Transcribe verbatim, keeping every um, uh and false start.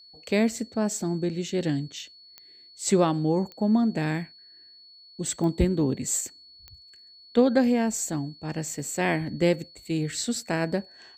qualquer situação beligerante, se o amor comandar os contendores. Toda reação para cessar deve ter sustada